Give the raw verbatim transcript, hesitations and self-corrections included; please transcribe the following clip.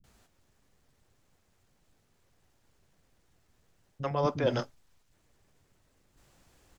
Não vale a pena.